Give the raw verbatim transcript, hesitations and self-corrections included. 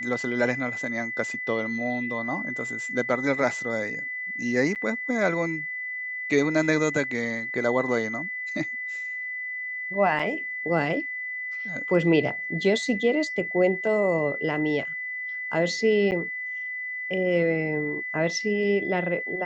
los celulares no los tenían casi todo el mundo, ¿no? Entonces le perdí el rastro a ella. Y ahí pues fue algún, que una anécdota que, que la guardo ahí, ¿no? Guay, guay. Ah, Pues mira, yo si quieres te cuento la mía. A ver si, eh, a ver si la, re- la